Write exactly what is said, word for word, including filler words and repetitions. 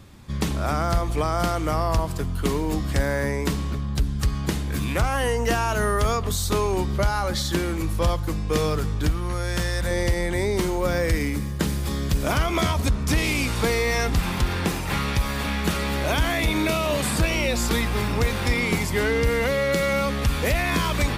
I'm flying off the cocaine, and I ain't got a rubber, so I probably shouldn't fuck her, but I do it anyway. I'm off the deep end. I ain't no sense sleeping with these girls. Yeah, I've been